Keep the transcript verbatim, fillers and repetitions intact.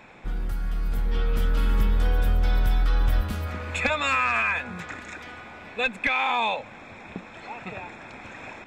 Come on! Let's go!